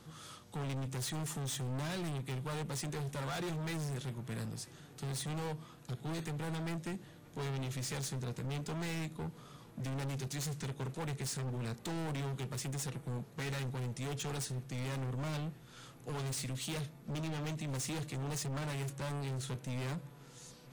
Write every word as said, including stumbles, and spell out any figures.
con limitación funcional, en el que el cual el paciente va a estar varios meses recuperándose. Entonces, si uno acude tempranamente, puede beneficiarse de un tratamiento médico, de una nitrotrisis extracorpórea que es ambulatorio, que el paciente se recupera en cuarenta y ocho horas en actividad normal, o de cirugías mínimamente invasivas que en una semana ya están en su actividad,